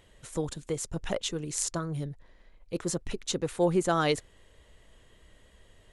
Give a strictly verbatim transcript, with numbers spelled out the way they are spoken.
The thought of this perpetually stung him. It was a picture before his eyes.